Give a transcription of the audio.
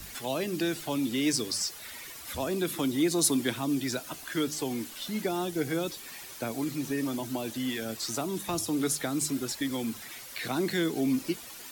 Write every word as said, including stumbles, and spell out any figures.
Freunde von Jesus. Freunde von Jesus und wir haben diese Abkürzung K I G A gehört. Da unten sehen wir nochmal die äh, Zusammenfassung des Ganzen. Das ging um Kranke, um